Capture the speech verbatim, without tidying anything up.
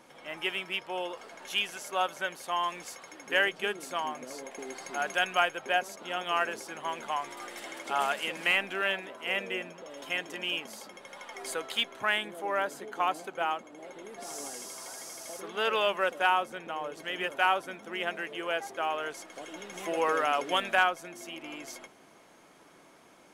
and giving people Jesus Loves Them songs, very good songs, uh, done by the best young artists in Hong Kong, uh, in Mandarin and in Cantonese. So keep praying for us. It cost about a little over a thousand dollars, maybe a thousand three hundred U S dollars for uh, one thousand C Ds.